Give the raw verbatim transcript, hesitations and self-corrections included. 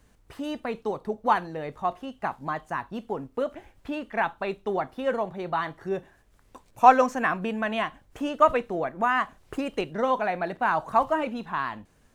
พี่ไปตรวจทุกวันเลยพอพี่กลับมาจากญี่ปุ่นปุ๊บพี่กลับไปตรวจที่โรงพยาบาลคือพอลงสนามบินมาเนี่ยพี่ก็ไปตรวจว่าพี่ติดโรคอะไรมาหรือเปล่าเขาก็ให้พี่ผ่าน